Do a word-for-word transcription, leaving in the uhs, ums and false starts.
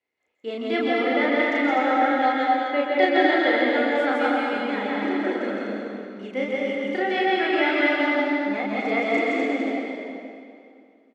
എന്റെ ഇത് ഇത്ര വേഗം